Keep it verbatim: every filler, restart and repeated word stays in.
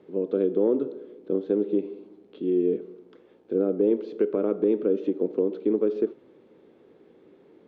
Volta Redonda, então temos que, que treinar bem, se preparar bem para esse confronto, que não vai ser